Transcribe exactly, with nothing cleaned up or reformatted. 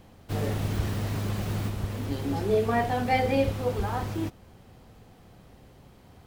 No niin, mä otan vähän riippuu lasia.